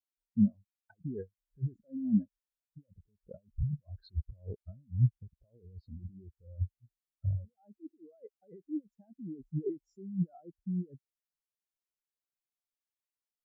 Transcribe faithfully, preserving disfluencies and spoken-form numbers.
you know, idea, because it's dynamic. Yeah, because the I T box is probably, I don't know, it's probably has something to do with, uh, uh, I think you're right. I think what's happening is it's seeing the I P as